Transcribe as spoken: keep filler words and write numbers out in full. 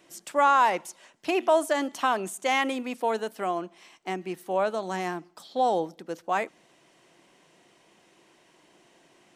tribes, peoples, and tongues standing before the throne and before the Lamb, clothed with white